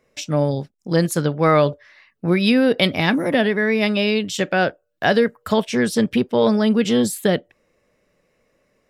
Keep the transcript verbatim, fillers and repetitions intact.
national lens of the world. Were you enamored at a very young age about other cultures and people and languages that